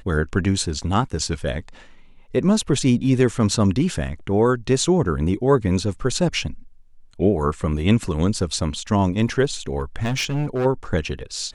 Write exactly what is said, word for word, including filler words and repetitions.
where it produces not this effect, it must proceed either from some defect or disorder in the organs of perception, or from the influence of some strong interest or passion or prejudice.